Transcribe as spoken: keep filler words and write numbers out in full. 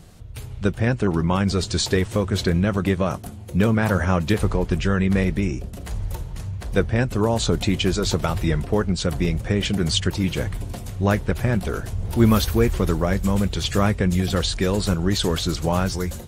The Panther reminds us to stay focused and never give up, no matter how difficult the journey may be. The Panther also teaches us about the importance of being patient and strategic. Like the Panther, we must wait for the right moment to strike and use our skills and resources wisely,